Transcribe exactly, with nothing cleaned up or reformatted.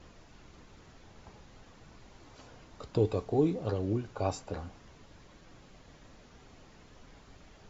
Кто такой Рауль Кастро?